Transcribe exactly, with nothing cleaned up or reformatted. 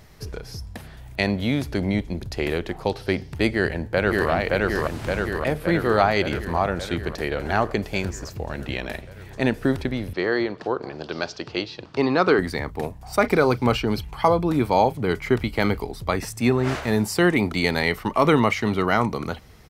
this and use the mutant potato to cultivate bigger and better varieties. Better and better Every variety of modern sweet potato now contains this foreign D N A, and it proved to be very important in the domestication. In another example, psychedelic mushrooms probably evolved their trippy chemicals by stealing and inserting D N A from other mushrooms around them that